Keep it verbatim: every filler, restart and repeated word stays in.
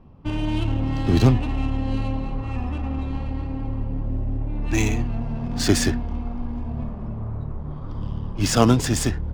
Duydun mu? Neyi? Sesi. İsa'nın sesi.